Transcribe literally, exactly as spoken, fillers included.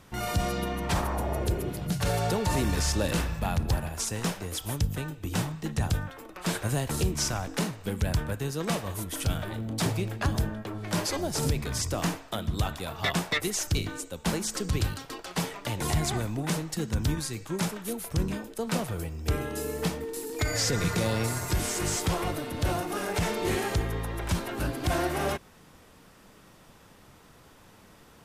Don't be misled by what I said. There's one thing beyond a doubt, that inside every rapper there's a lover who's trying to get out. So let's make a start, unlock your heart. This is the place to be. And as we're moving to the music groove, you'll bring out the lover in me. Sing again. This is for the lover in you, the lover.